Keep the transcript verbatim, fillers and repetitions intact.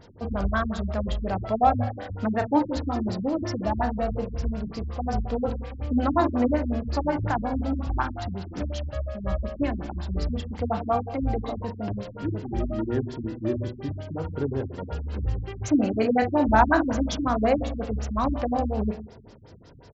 outra margem que é o respiratório, mas a construção de duas cidades deve ter sido feito quase todo, e nós mesmos só escavamos uma parte do sítio, uma pequena parte do sítio, porque o Bartolo tem de acontecimento. Esse sítio está preservado. Sim, ele é tombado, existe uma lei de proteção, então